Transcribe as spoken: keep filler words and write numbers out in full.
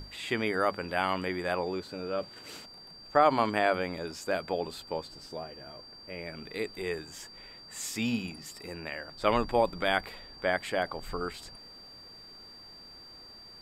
shimmy her up and down. Maybe that'll loosen it up. The problem I'm having is that bolt is supposed to slide out, and it is seized in there. So I'm going to pull out the back back shackle first.